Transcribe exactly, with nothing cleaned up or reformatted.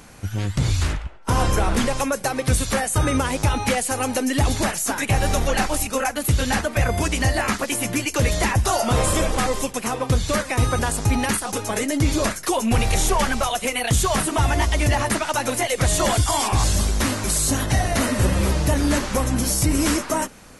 Abra, pinakamadami kong supresa. May mahika ang pyesa, ramdam nila ang puwersa. Komplikado tong kolabo, sigurado sintonado, pero buti na lang, pati si Billy konektado. Mga still powerful paghawak ng tour. Kahit pa nasa Pinas, abot pa rin ng New York. Komunikasyon ng bawat henerasyon. Sumama na kayo lahat sa makabagong selebrasyon. uh. Isa, dalawang isipa.